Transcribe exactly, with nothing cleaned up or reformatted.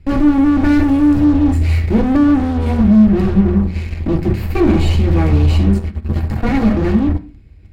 You could finish your variations with a quiet line